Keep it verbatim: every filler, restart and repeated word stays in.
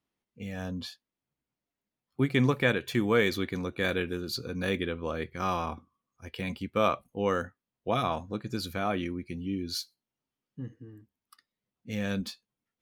And we can look at it two ways. We can look at it as a negative, like, ah, oh, I can't keep up, or wow, look at this value we can use. Mm-hmm. And